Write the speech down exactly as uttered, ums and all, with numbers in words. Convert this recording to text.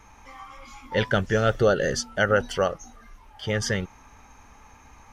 El campeón actual es R-Truth, quien se